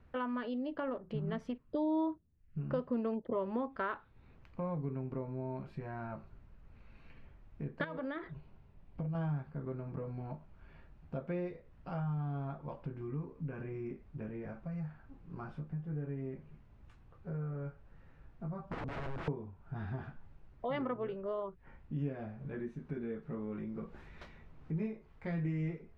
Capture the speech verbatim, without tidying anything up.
selama ini kalau dinas hmm. itu hmm. ke Gunung Bromo, Kak. Oh, Gunung Bromo, siap. Itu Kak pernah? Pernah ke Gunung Bromo. Tapi uh, waktu dulu dari dari apa ya? Masuknya tuh dari uh, apa? Probolinggo. Oh, yang Probolinggo. Iya, dari situ dari Probolinggo. Ini kayak di